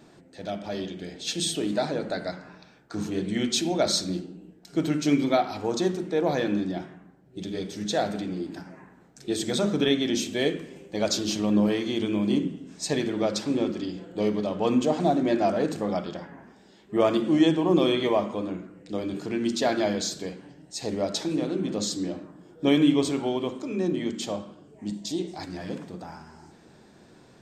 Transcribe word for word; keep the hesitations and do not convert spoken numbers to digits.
대답하여 이르되 실소이다 하였다가 그 후에 뉘우치고 갔으니 그 둘 중 누가 아버지의 뜻대로 하였느냐? 이르되 둘째 아들이니이다. 예수께서 그들에게 이르시되 내가 진실로 너에게 이르노니 세리들과 참녀들이 너희보다 먼저 하나님의 나라에 들어가리라. 요한이 의의 도로 너에게 왔거늘 너희는 그를 믿지 아니하였으되 세리와 참녀는 믿었으며 너희는 이것을 보고도 끝내 뉘우쳐 믿지 아니하였도다.